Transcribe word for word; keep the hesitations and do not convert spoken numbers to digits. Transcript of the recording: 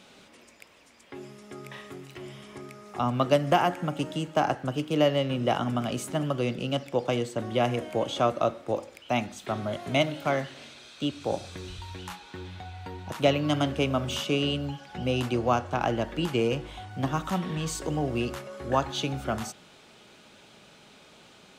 Uh, maganda at makikita at makikilala nila ang mga islang Magayon. Ingat po kayo sa biyahe po. Shout out po. Thanks from Mencar Tipo. At galing naman kay Ma'am Shane May Diwata Alapide, nakakamiss umuwi watching from